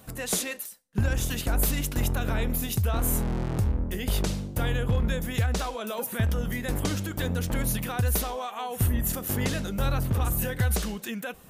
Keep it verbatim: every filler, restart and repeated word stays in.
der Shit löscht dich absichtlich, da reimt sich das. Ich, deine Runde wie ein Dauerlauf, Battle wie dein Frühstück, denn da stößt sie gerade sauer auf. Beats verfehlen, na das passt ja ganz gut in der